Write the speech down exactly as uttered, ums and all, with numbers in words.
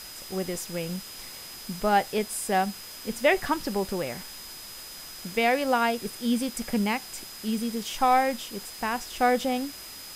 with this ring, but it's uh, it's very comfortable to wear. Very light. It's easy to connect, easy to charge. It's fast charging.